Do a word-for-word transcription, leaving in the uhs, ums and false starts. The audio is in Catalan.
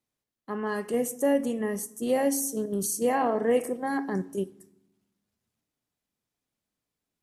Amb aquesta dinastia s'inicià el Regne Antic.